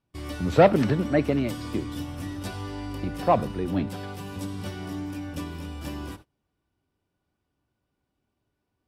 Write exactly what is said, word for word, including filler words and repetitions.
And the serpent didn't make any excuse. He probably winked.